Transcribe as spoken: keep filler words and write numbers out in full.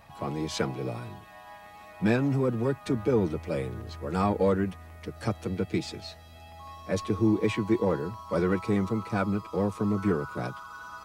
on the assembly line. Men who had worked to build the planes were now ordered to cut them to pieces. As to who issued the order, whether it came from cabinet or from a bureaucrat,